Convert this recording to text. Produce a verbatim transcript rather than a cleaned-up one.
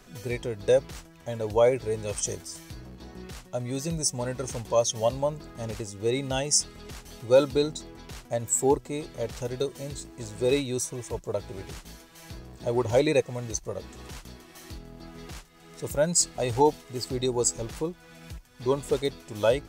greater depth and a wide range of shades. I'm using this monitor from past one month and it is very nice, well built, and four K at thirty-two inch is very useful for productivity. I would highly recommend this product. So friends, I hope this video was helpful. Don't forget to like,